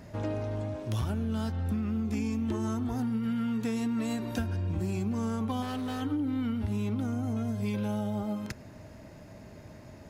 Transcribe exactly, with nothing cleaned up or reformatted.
බලත් බිම මන්දෙනෙත බිම බලන් හිනහිලා